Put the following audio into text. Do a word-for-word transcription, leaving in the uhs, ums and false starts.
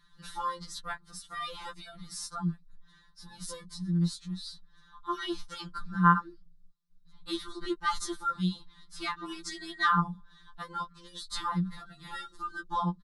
and find his breakfast very heavy on his stomach. So he said to the mistress, "I think, ma'am, it will be better for me to get my dinner now, and not lose time coming home from the bog